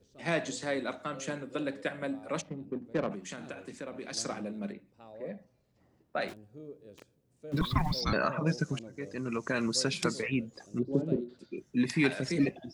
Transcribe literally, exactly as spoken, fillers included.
هاجس هاي الارقام مشان تظلك تعمل رشن بالثيرابي مشان تعطي ثيرابي اسرع للمريض. اوكي طيب دكتور حضرتك مش حكيت انه لو كان المستشفى بعيد اللي فيه الفاسيلتيز